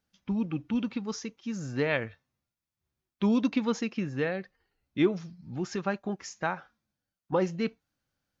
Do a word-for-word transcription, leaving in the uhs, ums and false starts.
tudo, tudo que você quiser. Tudo que você quiser, eu, você vai conquistar. Mas depois